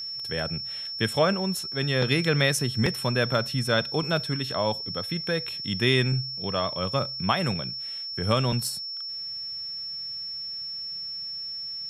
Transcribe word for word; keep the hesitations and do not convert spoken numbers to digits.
werden. Wir freuen uns, wenn ihr regelmäßig mit von der Partie seid und natürlich auch über Feedback, Ideen oder eure Meinungen. Wir hören uns.